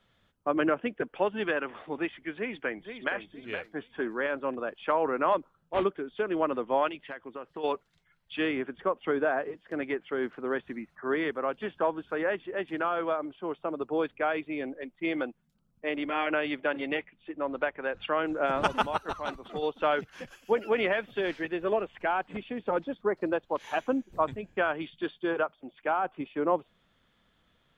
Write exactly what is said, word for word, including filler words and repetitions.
I mean, I think the positive out of all this, because he's been he's smashed been, yeah. his two rounds onto that shoulder, and I'm, I looked at it, certainly one of the Viney tackles, I thought, gee, if it's got through that, it's going to get through for the rest of his career. But I just obviously, as, as you know, I'm sure some of the boys, Gazy and, and Tim and Andy Marino, you've done your neck sitting on the back of that throne uh, on the microphone before. So when, when you have surgery, there's a lot of scar tissue. So I just reckon that's what's happened. I think uh, he's just stirred up some scar tissue, and obviously